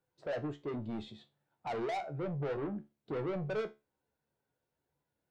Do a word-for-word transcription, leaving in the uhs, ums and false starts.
στρατούς και εγγύησεις. Αλλά δεν μπορούν και δεν πρέπει